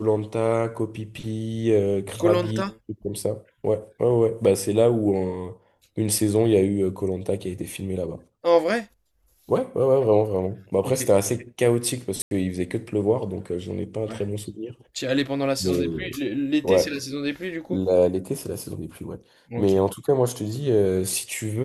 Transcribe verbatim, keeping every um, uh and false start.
Koh-Lanta, Koh Phi Phi, euh, Krabi, des Colanta. trucs comme ça. Ouais, ouais, ouais. Bah, c'est là où en une saison, il y a eu euh, koh qui a été filmé là-bas. En vrai? Ouais, ouais, ouais, vraiment, vraiment. Bon, après, c'était Ok. assez chaotique parce qu'il faisait que de pleuvoir, donc euh, j'en ai pas un très Ouais. bon souvenir. Tu es allé pendant la saison des Mais pluies. L- L'été, ouais, c'est la saison des pluies, du coup? la- l'été, c'est la saison des pluies, ouais. Ok. Mais en tout cas, moi, je te dis, euh, si tu veux.